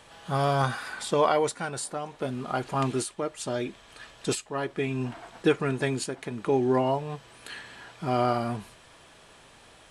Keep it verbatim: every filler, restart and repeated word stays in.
Uh, so I was kind of stumped, and I found this website describing different things that can go wrong. Uh,